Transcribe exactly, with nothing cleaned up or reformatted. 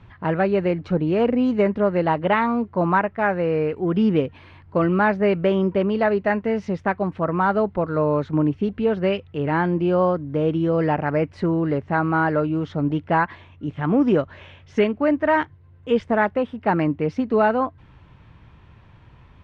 al Valle del Chorierri, dentro de la gran comarca de Uribe. Con más de veinte mil habitantes, está conformado por los municipios de Erandio, Derio, Larrabetzu, Lezama, Loiu, Sondica y Zamudio. Se encuentra estratégicamente situado